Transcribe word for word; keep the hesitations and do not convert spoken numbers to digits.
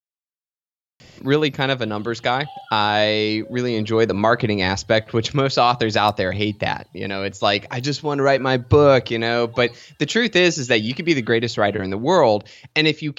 Really kind of a numbers guy. I really enjoy the marketing aspect, which most authors out there hate that. You know, it's like, I just want to write my book, you know, but the truth is, is that you could be the greatest writer in the world. And if you